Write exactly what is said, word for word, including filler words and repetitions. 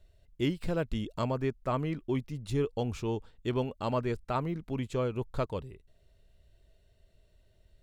এই খেলাটি আমাদের তামিল ঐতিহ্যের অংশ এবং আমাদের তামিল পরিচয় রক্ষা করে।